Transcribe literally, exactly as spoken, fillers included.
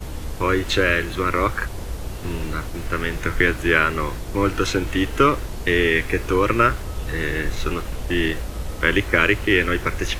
Poi c'è il Swan Rock, un appuntamento qui a Ziano molto sentito e che torna, e sono tutti belli carichi e noi partecipiamo